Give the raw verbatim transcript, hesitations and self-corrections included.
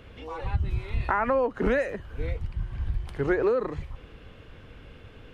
Anu, gerik. Gerik lur.